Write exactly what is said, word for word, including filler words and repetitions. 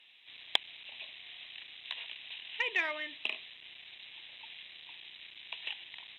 Hi, Darwin.